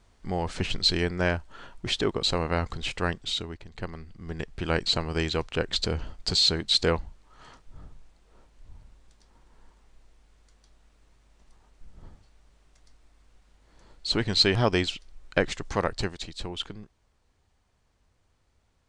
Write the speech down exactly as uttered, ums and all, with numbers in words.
more efficiency in there. We've still got some of our constraints, so we can come and manipulate some of these objects to, to suit still. So we can see how these extra productivity tools can